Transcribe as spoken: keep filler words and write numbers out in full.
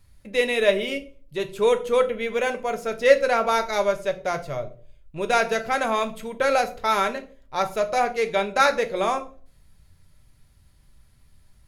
देने रही जे छोट छोट विवरण पर सचेत रहबाक आवश्यकता छल, मुदा जखन हम छूटल स्थान आ सतह के गंदा देखलहुँ